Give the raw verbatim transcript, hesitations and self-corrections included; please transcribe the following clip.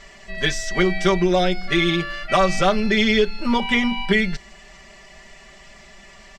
This will tub like thee, the Zandy it mucking pigs.